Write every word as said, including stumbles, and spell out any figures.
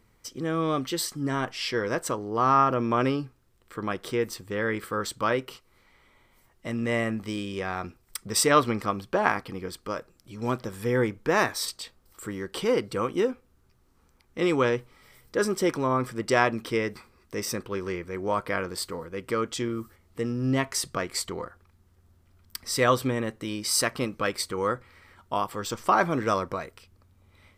you know, I'm just not sure. That's a lot of money for my kid's very first bike. And then the um, the salesman comes back and he goes, but you want the very best for your kid, don't you? Anyway, doesn't take long for the dad and kid. They simply leave. They walk out of the store. They go to the next bike store. Salesman at the second bike store offers a five hundred dollar bike.